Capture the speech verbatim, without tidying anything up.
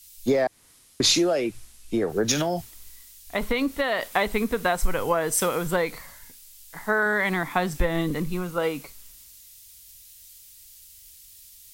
Yeah. Was she like the original? I think that I think that that's what it was. So it was like her and her husband, and he was like